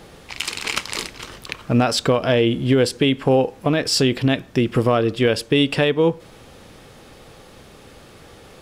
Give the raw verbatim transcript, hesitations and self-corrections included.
and that's got a U S B port on it, so you connect the provided U S B cable.